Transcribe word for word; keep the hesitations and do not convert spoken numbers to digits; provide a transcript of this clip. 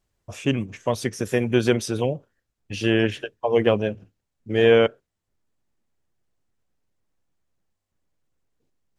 Un film, je pensais que c'était une deuxième saison. J'ai, je l'ai pas regardé. Mais euh,